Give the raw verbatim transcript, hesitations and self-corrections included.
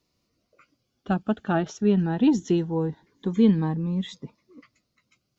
Tāpat kā es vienmēr izdzīvoju, tu vienmēr mirsti.